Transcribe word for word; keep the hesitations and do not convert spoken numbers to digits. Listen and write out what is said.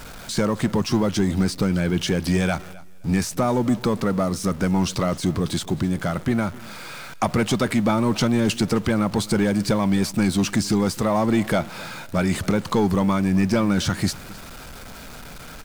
Musia roky počúvať, že ich mesto je najväčšia diera. Nestálo by to trebárs za demonštráciu proti skupine Karpina? A prečo takí Bánovčania ešte trpia na poste riaditeľa miestnej zušky Silvestra Lavríka? Var ich predkov v románe Nedeľné šachy...